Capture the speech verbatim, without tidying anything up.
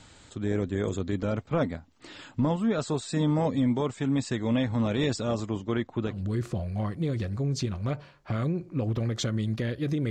студияи радиои озодӣ дар Прага. мавзӯи асосии мо ин бор филми сегонаи ҳунариест аз рӯзгори кӯдакӣ.